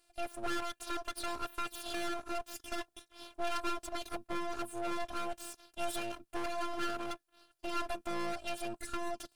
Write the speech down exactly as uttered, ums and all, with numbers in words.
If water temperature affects your hopes, could be relevant to make a bowl of rolled oats using boiling water, and the bowl isn't cold.